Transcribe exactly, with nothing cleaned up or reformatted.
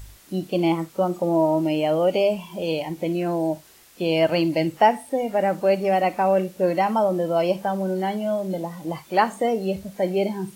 y quienes actúan como mediadores eh, han tenido que reinventarse para poder llevar a cabo el programa, donde todavía estamos en un año donde las, las clases y estos talleres han